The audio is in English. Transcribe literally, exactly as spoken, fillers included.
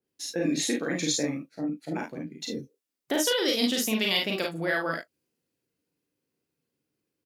and super interesting from, from that point of view too. That's sort of the interesting thing, I think, of where we're